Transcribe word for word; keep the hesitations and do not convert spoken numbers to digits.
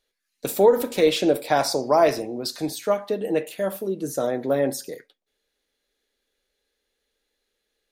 The fortification of Castle Rising was constructed in a carefully designed landscape.